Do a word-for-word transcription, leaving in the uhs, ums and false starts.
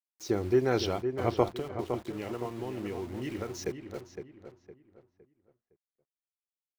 Tiens, Benaja, rapporteur, pour soutenir l'amendement numéro mille vingt-sept.